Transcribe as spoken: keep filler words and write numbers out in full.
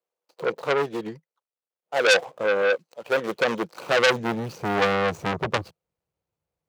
Ton travail d'élu? Alors, heu, c'est vrai que le terme de travail d'élu, c'est, heu, c'est un peu particulier.